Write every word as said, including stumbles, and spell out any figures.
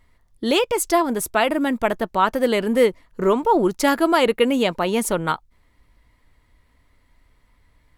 லேட்டஸ்டா வந்த ஸ்பைடர்மேன் படத்த பாத்ததுல இருந்து ரொம்ப உற்சாகமா இருக்குன்னு என் பையன் சொன்னான்.